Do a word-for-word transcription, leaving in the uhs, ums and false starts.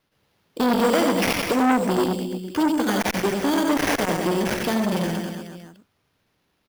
Igrad ṭumubil, tewweḍ ɣer sbiṭar ad as-tɛeddi askanir.